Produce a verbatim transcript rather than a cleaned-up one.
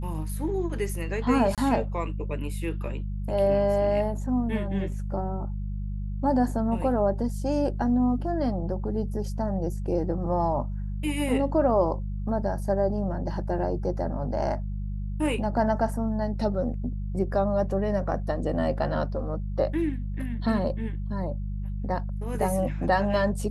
ああ、そうですね。だいたい1はいはい。週間とかにしゅうかん行ってきますね。えー、そううんうなんですか。まだそのん。はい。頃、私、あの、去年独立したんですけれども、そのええ、頃、まだサラリーマンで働いてたので、はい。なかなかそんなに多分、時間が取れなかったんじゃないかなと思って。うんうんうはい。んうん。はい。だ、そうですね。弾、弾丸チ働